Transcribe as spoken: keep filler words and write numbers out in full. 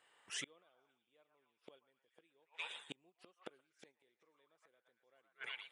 solución a un invierno inusualmente frío y muchos predicen que el problema será temporario.